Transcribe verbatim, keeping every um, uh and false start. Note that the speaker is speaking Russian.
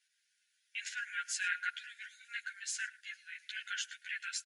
Информация, которую Верховный комиссар Пидлей только что предоставил.